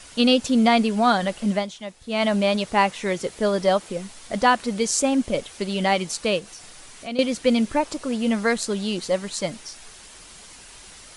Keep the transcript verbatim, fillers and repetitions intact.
In eighteen ninety-one, a convention of piano manufacturers at Philadelphia adopted this same pitch for the United States, and it has been in practically universal use ever since.